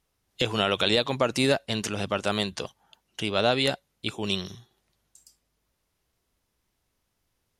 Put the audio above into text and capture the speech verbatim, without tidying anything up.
Es una localidad compartida entre los departamentos Rivadavia y Junín.